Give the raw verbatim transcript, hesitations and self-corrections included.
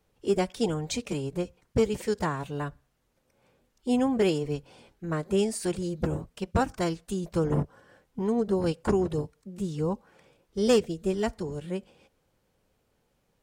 e da chi non ci crede per rifiutarla. In un breve ma denso libro che porta il titolo Nudo e crudo Dio, Levi della Torre